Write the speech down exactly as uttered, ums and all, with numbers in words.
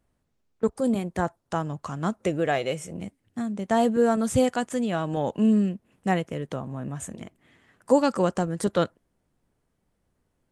ろくねん経ったのかなってぐらいですね。なんで、だいぶあの生活にはもう、うん、慣れてるとは思いますね。語学は多分ちょっと